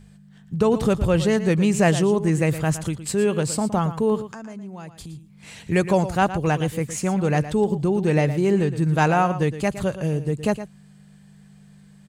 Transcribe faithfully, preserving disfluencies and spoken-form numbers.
D'autres projets de mise à jour des infrastructures sont en cours à Maniwaki. Le contrat pour la réfection de la tour d'eau de la ville d'une valeur de quatre... Euh, de quatre